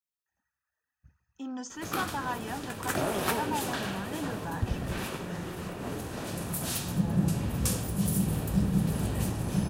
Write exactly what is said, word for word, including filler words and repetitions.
Il ne cessa par ailleurs de pratiquer amoureusement l'élevage.